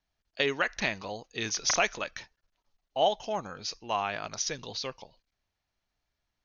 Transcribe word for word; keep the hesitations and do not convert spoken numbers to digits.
A rectangle is cyclic; all corners lie on a single circle.